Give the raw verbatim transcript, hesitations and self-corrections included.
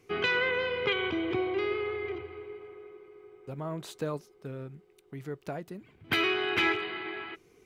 The mount stelt the reverb tight in.